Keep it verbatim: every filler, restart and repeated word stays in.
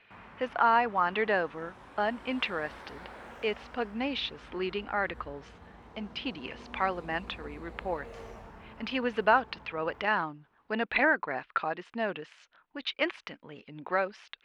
His eye wandered over, uninterested, its pugnacious leading articles and tedious parliamentary reports, and he was about to throw it down when a paragraph caught his notice, which instantly engrossed